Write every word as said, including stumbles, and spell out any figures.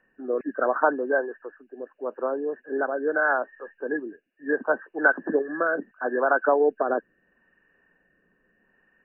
y trabajando ya en estos últimos cuatro años en la Bayona sostenible. Y esta es una acción más a llevar a cabo para